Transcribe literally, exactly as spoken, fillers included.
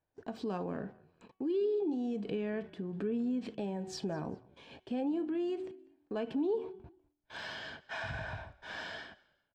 a flower. We need air to breathe and smell. Can you breathe like me?